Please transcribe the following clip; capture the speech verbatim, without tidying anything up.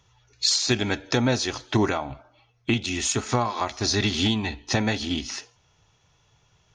Sselmed tamaziɣt tura i d-yessufeɣ ɣer tezrigin tamagit.